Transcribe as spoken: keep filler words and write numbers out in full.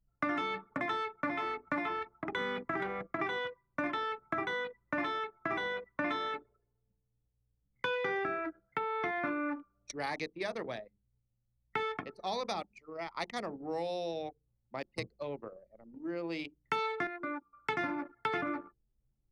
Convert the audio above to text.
Drag it the other way. It's all about drag. I kind of roll my pick over, and I'm really